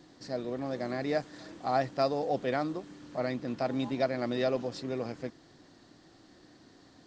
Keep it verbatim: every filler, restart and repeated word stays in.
El Gobierno de Canarias ha estado operando para intentar mitigar en la medida de lo posible los efectos